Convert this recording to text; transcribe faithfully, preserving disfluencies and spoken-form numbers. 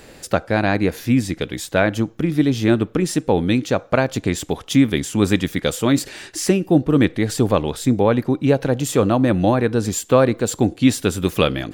Destacar a área física do estádio, privilegiando principalmente a prática esportiva em suas edificações, sem comprometer seu valor simbólico e a tradicional memória das históricas conquistas do Flamengo.